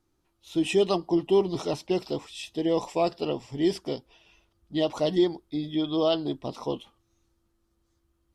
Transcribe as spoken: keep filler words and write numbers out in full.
С учетом культурных аспектов четырех факторов риска необходим индивидуальный подход.